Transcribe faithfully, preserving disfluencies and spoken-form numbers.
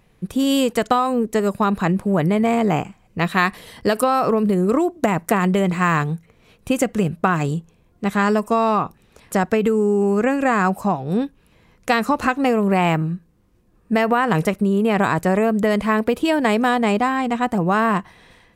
ที่จะต้องเจอกับความผันผวนแน่ๆแหละนะคะแล้วก็รวมถึงรูปแบบการเดินทางที่จะเปลี่ยนไปนะคะแล้วก็จะไปดูเรื่องราวของการเข้าพักในโรงแรมแม้ว่าหลังจากนี้เนี่ยเราอาจจะเริ่มเดินทางไปเที่ยวไหนมาไหนได้นะคะแต่ว่า